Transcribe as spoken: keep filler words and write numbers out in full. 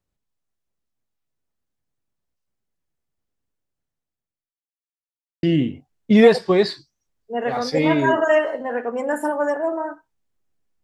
Sí. Y después, ¿Me recomiendas hace, algo de, ¿me recomiendas algo de Roma?